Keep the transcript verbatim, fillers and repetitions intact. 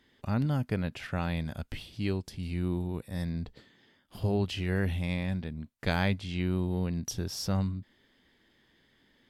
I'm not going to try and appeal to you and hold your hand and guide you into some